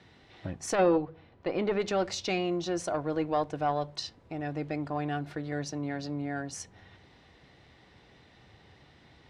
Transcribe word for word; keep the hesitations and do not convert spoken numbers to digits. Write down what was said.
Right. So the individual exchanges are really well developed. You know, they've been going on for years and years and years.